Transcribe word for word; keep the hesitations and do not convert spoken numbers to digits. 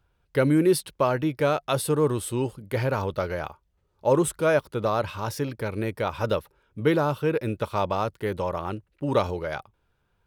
Communist party کا اثر و رسوخ گہرا ہوتا گیا اور اس کا اقتدار حاصل کرنے کا ہدف بالآخر انتخابات کے دوران پورا ہو گیا۔